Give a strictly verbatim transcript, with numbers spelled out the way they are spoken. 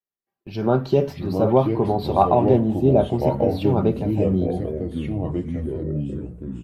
Je m'inquiète de savoir comment sera organisée la concertation avec la famille.